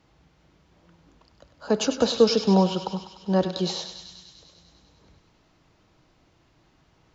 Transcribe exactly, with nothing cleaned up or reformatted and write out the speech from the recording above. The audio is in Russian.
хочу послушать музыку наргиз